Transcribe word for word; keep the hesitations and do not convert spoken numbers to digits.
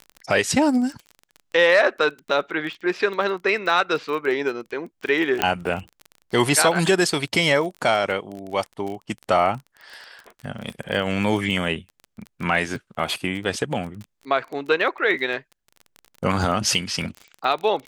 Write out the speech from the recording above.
Sai esse ano, né? É, tá, tá previsto pra esse ano, mas não tem nada sobre ainda, não tem um trailer. Nada. Eu vi só um Cara, dia desse, eu vi quem é o cara, o ator que tá. É é um novinho aí. Mas eu acho que vai ser bom, viu? mas com o Daniel Craig, né? Aham, sim, sim. Ah, bom,